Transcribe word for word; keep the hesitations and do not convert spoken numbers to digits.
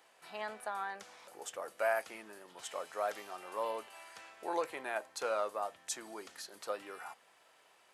Hands-on. We'll start backing and then we'll start driving on the road. We're looking at uh, about two weeks until you're